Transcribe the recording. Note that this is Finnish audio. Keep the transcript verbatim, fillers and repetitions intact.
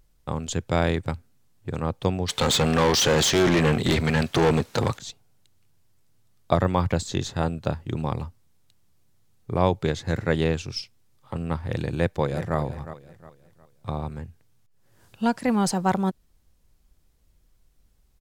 On se päivä, jona tomustansa nousee syyllinen ihminen tuomittavaksi. Armahda siis häntä, Jumala. Laupias Herra Jeesus, anna heille lepo ja rauha. Aamen. Lacrimosa varmaan